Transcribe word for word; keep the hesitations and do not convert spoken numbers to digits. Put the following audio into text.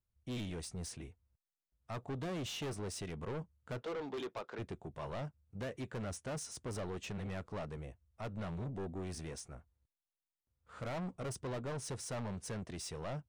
и ее снесли. А куда исчезло серебро, которым были покрыты купола, да иконостас с позолоченными окладами, одному Богу известно. Храм располагался в самом центре села,